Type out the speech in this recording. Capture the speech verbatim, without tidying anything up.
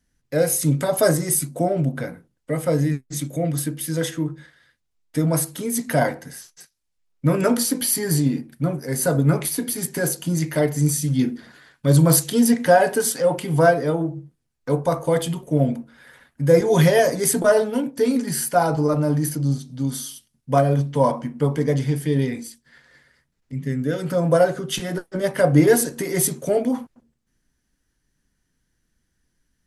É assim, para fazer esse combo, cara, para fazer esse combo, você precisa, acho que, ter umas quinze cartas. Não, não que você precise, não, é, sabe, não que você precise ter as quinze cartas em seguida, mas umas quinze cartas é o que vale, é o, é o pacote do combo. E daí o ré, e esse baralho não tem listado lá na lista dos, dos baralhos top para eu pegar de referência. Entendeu? Então, é um baralho que eu tirei da minha cabeça. Tem esse combo.